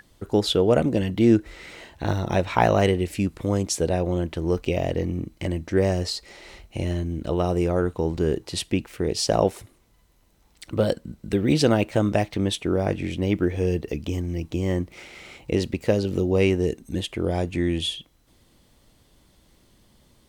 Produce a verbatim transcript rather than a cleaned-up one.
So what I'm going to do, uh, I've highlighted a few points that I wanted to look at and, and address and allow the article to, to speak for itself. But the reason I come back to Mister Rogers' Neighborhood again and again is because of the way that Mister Rogers